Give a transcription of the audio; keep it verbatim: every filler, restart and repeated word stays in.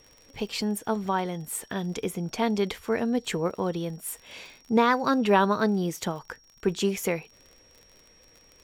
depictions of violence and is intended for a mature audience. Now on Drama on Newstalk, producer